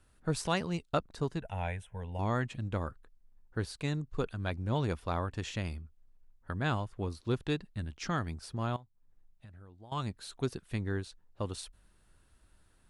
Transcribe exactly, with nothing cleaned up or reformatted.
Her slightly up-tilted eyes were large and dark. Her skin put a magnolia flower to shame. Her mouth was lifted in a charming smile, and her long, exquisite fingers held a